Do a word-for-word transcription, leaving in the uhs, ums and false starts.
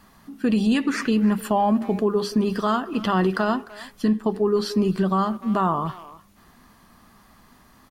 Für die hier beschriebene Form Populus nigra italica sind Populus nigra var.